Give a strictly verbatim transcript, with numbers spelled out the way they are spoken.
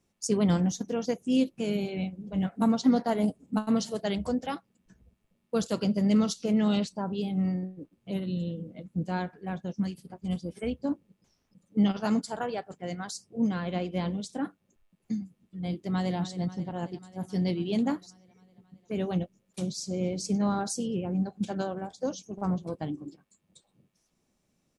Sí, bueno, nosotros decir que bueno, vamos a votar en, vamos a votar en contra, puesto que entendemos que no está bien el, el juntar las dos modificaciones de crédito. Nos da mucha rabia porque además una era idea nuestra, en el tema de la subvención para la rehabilitación de viviendas, pero bueno, pues eh, siendo así, habiendo juntado las dos, pues vamos a votar en contra.